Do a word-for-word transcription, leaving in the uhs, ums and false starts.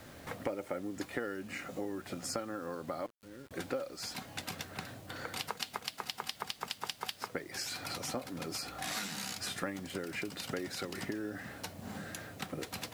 But if I move the carriage over to the center or about there, it does. Space. So something is strange there. It should space over here. But it